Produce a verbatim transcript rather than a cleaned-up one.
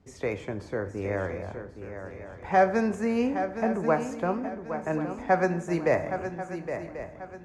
stations serve the area. Pevensey and Westham and Pevensey Bay.